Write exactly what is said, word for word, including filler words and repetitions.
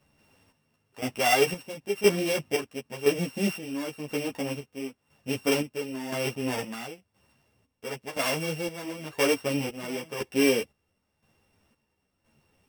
Porque a veces siento que ríe porque pues es difícil, ¿no? Es un sueño como dices que diferente, no es normal. Pero pues a veces son los mejores sueños, ¿no? Yo creo que